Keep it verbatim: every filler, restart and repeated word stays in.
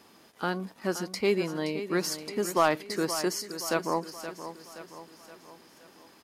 unhesitatingly risked his life to assist several